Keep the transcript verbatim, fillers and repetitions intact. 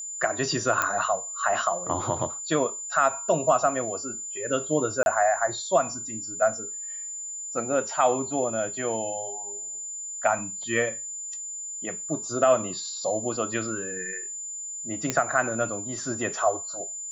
感觉其实还好还好、哦、就它动画上面我是觉得做的是还还算是精致，但是整个操作呢就感觉也不知道你熟不熟，就是你经常看的那种异世界操作，